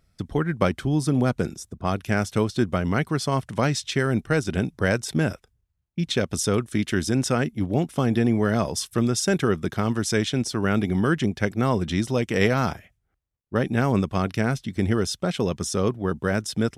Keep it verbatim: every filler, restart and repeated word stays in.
Supported by Tools and Weapons, the podcast hosted by Microsoft Vice Chair and President Brad Smith. Each episode features insight you won't find anywhere else from the center of the conversation surrounding emerging technologies like A I. Right now on the podcast, you can hear a special episode where Brad Smith